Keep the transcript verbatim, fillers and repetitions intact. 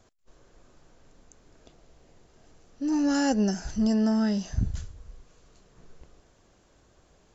ну ладно не ной